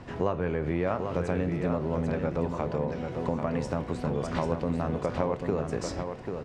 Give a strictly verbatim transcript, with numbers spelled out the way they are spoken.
ლაბელებია და ძალიან დიდი მადლობა მინდა გადავხატო კომპანიის დამფუძნებელს ქალბატონ ნანუკა თავარდქილაძეს.